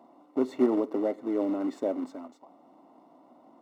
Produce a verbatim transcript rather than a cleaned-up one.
Let's hear what the wreck of the old ninety-seven sounds like.